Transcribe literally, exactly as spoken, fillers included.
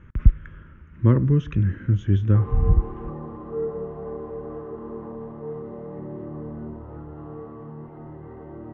Барбоскины. Звезда.